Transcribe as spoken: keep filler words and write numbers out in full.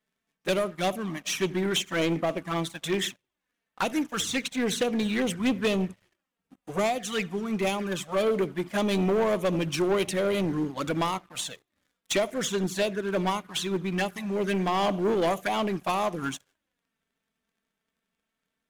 that our government should be restrained by the Constitution. I think for sixty or seventy years, we've been gradually going down this road of becoming more of a majoritarian rule, a democracy. Jefferson said that a democracy would be nothing more than mob rule. Our founding fathers